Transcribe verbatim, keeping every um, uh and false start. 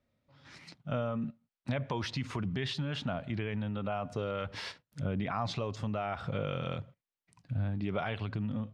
Um, hè, positief voor de business. Nou, iedereen inderdaad uh, uh, die aansloot vandaag... Uh, Uh, die hebben eigenlijk een,